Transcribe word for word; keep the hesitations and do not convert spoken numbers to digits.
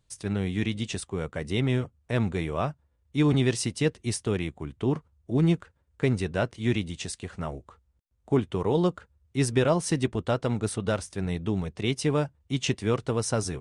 юридическую академию эм гэ ю а и Университет истории культур, УНИК, кандидат юридических наук. Культуролог, избирался депутатом Государственной Думы третьего и четвёртого созыва.